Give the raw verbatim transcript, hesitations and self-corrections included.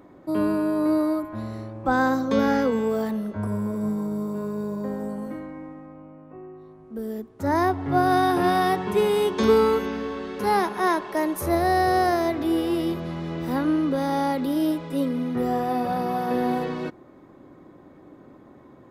pahlawanku. Betapa hatiku tak akan sedih hamba ditinggal.